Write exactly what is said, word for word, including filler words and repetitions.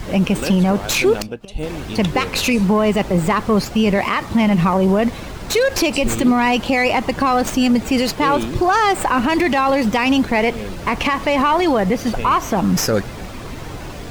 and Casino, two to Backstreet Boys at the Zappos Theater at Planet Hollywood, two tickets to Mariah Carey at the Coliseum at Caesars Palace, plus a one hundred dollars dining credit at Cafe Hollywood. This is awesome. So